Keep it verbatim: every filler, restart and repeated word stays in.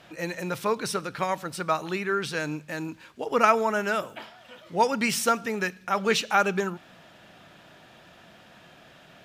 And, and the focus of the conference about leaders and, and what would I want to know? What would be something that I wish I'd have been